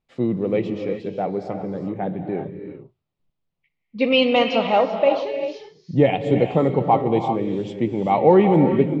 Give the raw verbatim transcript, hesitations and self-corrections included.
food relationships if that was something that you had to do. Do you mean mental health patients? Yeah, so the clinical population that you were speaking about, or even the